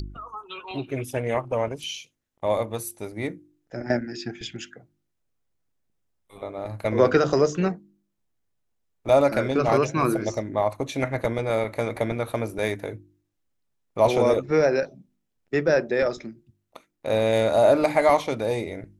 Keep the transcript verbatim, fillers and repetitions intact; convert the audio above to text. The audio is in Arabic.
ممكن ثانية واحدة معلش، أوقف بس التسجيل. تمام ماشي، مفيش مشكلة. ولا أنا هكمل هو كده أنا؟ خلصنا؟ لا لا آه كده كملنا عادي، خلصنا احنا ولا لسه ما لسه؟ كم... ما أعتقدش إن احنا كملنا كم- كملنا الخمس دقايق تقريبا، العشر هو دقايق. بيبقى بيبقى قد إيه أصلا؟ آه، أقل حاجة عشر دقايق يعني.